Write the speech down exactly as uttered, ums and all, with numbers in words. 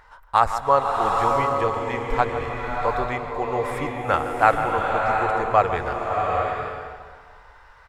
আসমান ও জমিন যতদিন থাকবে ততদিন কোনো ফিতনা তার কোনো ক্ষতি করতে পারবে না।